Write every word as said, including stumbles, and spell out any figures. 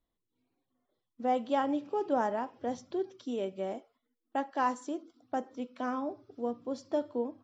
वैज्ञानिकों द्वारा प्रस्तुत किए गए प्रकाशित पत्रिकाओं व पुस्तकों